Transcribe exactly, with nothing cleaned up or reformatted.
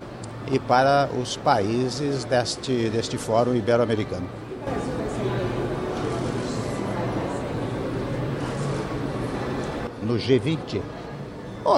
e para os países deste, deste Fórum Ibero-Americano. No G vinte,